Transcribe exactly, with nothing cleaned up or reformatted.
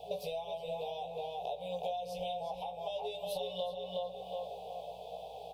عمنا أبي القاسم محمد صلى الله